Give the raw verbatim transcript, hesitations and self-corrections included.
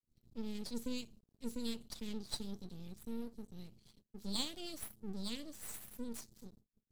Um, is he is he like trying to change the dinosaur? Because like Gladys, Gladys seems